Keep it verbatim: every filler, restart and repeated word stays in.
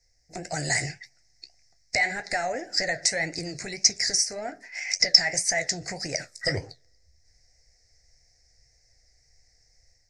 und online. Bernhard Gaul, Redakteur im Innenpolitikressort der Tageszeitung Kurier. Hallo.